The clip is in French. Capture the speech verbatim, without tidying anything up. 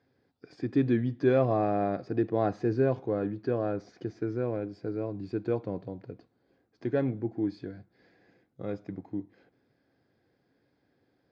C'était de huit heures à, ça dépend, à seize heures quoi, huit heures à seize heures, ouais, de seize heures, dix-sept heures, temps en temps peut-être. C'était quand même beaucoup aussi, ouais. Ouais, c'était beaucoup.